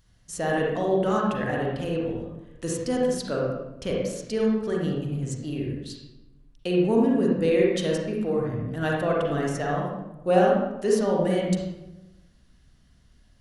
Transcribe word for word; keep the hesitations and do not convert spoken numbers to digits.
sat an old doctor at a table, the stethoscope tip still clinging in his ears. A woman with bared chest before him, and I thought to myself, well, this old man